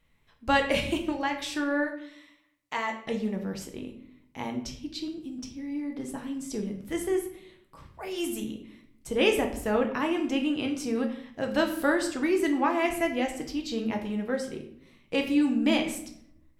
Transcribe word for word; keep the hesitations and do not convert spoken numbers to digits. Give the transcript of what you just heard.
but a lecturer at a university and teaching interior design students. This is crazy. Today's episode, I am digging into the first reason why I said yes to teaching at the university. If you missed